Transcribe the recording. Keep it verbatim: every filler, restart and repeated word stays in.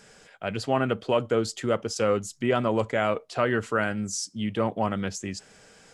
I just wanted to plug those two episodes. Be on the lookout. Tell your friends. You don't want to miss these.